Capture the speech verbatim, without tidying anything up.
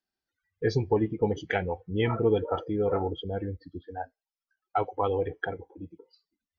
Es un político mexicano, miembro del Partido Revolucionario Institucional, ha ocupado varios cargos políticos.